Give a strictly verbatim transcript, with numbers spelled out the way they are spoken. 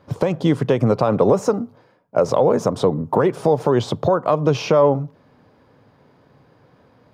Thank you for taking the time to listen. As always, I'm so grateful for your support of the show.